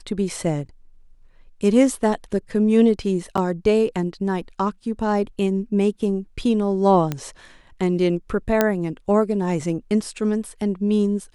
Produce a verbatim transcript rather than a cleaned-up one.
to be said. It is that the communities are day and night occupied in making penal laws and in preparing and organizing instruments and means